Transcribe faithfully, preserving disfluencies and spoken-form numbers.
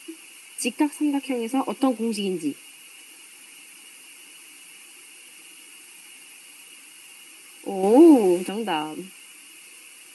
직각삼각형에서 어떤 공식인지. 오, 정답.